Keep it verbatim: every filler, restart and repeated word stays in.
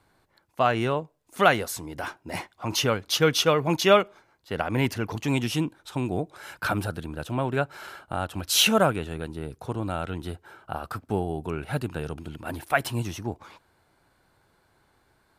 파이어플라이였습니다. 네, 황치열, 치열, 치열, 황치열. 제 라미네이트를 걱정해주신 선곡 감사드립니다. 정말 우리가 아, 정말 치열하게 저희가 이제 코로나를 이제 아, 극복을 해야 됩니다. 여러분들 많이 파이팅 해주시고.